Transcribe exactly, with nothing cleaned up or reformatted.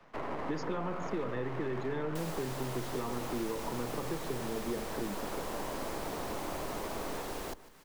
L'esclamazione richiede generalmente il punto esclamativo come proprio segno diacritico.